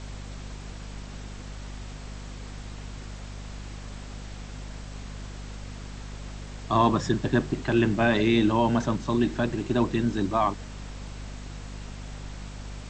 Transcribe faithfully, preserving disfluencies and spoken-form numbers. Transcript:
اه بس انت كده بتتكلم بقى ايه اللي هو مثلا تصلي الفجر كده وتنزل بقى.